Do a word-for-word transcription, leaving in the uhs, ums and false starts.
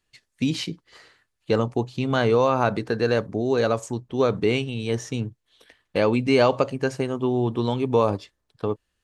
Fish, que ela é um pouquinho maior, a rabeta dela é boa, ela flutua bem e assim, é o ideal para quem tá saindo do, do longboard.